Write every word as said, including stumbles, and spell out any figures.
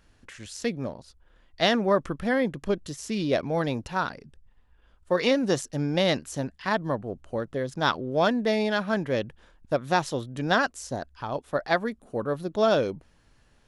signals, and were preparing to put to sea at morning tide. For in this immense and admirable port there is not one day in a hundred that vessels do not set out for every quarter of the globe.